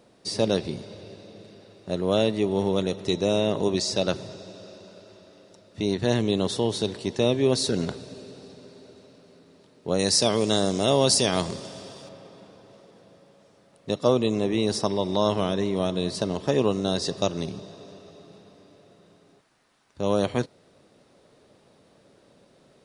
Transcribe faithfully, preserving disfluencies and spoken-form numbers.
السلف، الواجب هو الاقتداء بالسلف في فهم نصوص الكتاب والسنة، ويسعنا ما وسعهم، لقول النبي صلى الله عليه وعلى وسلم: خير الناس قرني. فهو يحث